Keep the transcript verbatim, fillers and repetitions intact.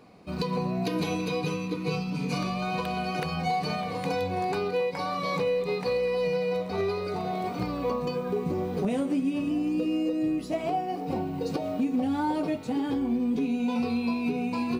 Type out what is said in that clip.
Well, the years have passed, you've not returned, dear.